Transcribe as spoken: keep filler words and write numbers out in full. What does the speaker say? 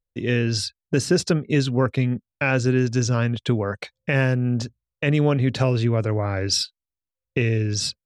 is the system is working as it is designed to work. And anyone who tells you otherwise is